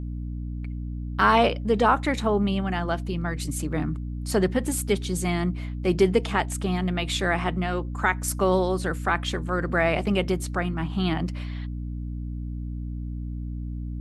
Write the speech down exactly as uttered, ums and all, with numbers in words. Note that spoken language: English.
I, the doctor told me when I left the emergency room, so they put the stitches in, they did the CAT scan to make sure I had no cracked skulls or fractured vertebrae. I think I did sprain my hand.